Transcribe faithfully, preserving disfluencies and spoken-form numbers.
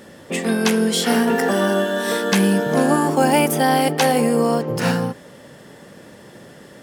下课，你不会再爱我的。